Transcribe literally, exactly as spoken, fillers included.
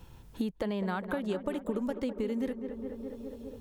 இத்தனை நாட்கள் எப்படி குடும்பத்தை பிரிந்திரு